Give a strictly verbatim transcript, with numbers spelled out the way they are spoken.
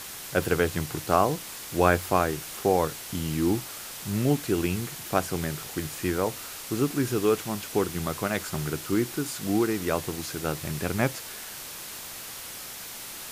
através de um portal Wi-Fi for E U multilingue facilmente reconhecível. Os utilizadores vão dispor de uma conexão gratuita, segura e de alta velocidade à internet,